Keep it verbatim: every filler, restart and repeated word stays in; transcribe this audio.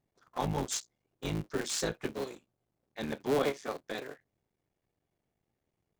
almost imperceptibly, and the boy felt better.